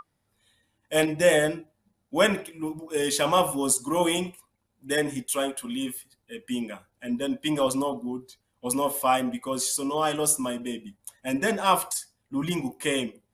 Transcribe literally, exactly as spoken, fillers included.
And then when uh, Shamavu was growing, then he tried to leave uh, Pinga. And then Pinga was not good, was not fine, because so no, I lost my baby. And then after Lulingu came,